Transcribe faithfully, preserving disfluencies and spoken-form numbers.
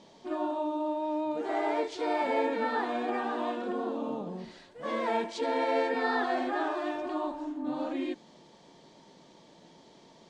Večeraj rado, večeraj rado, mori.